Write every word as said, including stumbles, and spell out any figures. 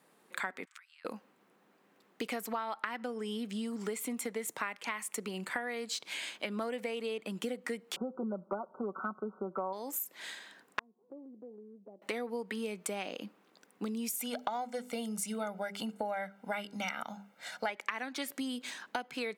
carpet for you. Because while I believe you listen to this podcast to be encouraged and motivated and get a good kick in the butt to accomplish your goals, I fully believe that there will be a day when you see all the things you are working for right now. Like, I don't just be up here